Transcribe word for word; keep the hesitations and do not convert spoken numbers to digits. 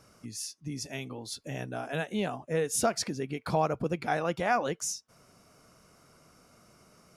these these angles, and uh, and you know, and it sucks because they get caught up with a guy like Alex.